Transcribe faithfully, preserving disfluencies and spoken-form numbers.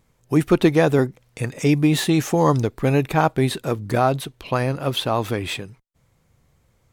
We've put together in A B C form the printed copies of God's plan of salvation.